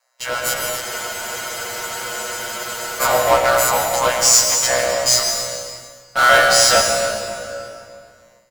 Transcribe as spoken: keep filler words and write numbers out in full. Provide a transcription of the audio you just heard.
A wonderful place it is. I seven.